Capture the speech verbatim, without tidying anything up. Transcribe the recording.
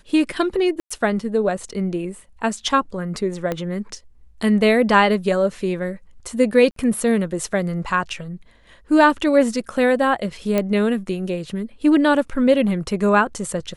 He accompanied this friend to the West Indies as chaplain to his regiment, and there died of yellow fever, to the great concern of his friend and patron, who afterwards declared that if he had known of the engagement, he would not have permitted him to go out to such a